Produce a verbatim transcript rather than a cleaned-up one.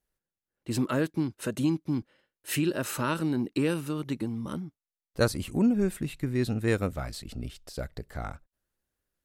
Diesem alten, verdienten, viel erfahrenen, ehrwürdigen Mann? Dass ich unhöflich gewesen wäre, weiß ich nicht, sagte K.